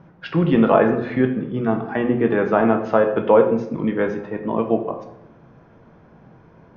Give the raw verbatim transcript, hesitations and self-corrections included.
Studienreisen führten ihn an einige der seinerzeit bedeutendsten Universitäten Europas.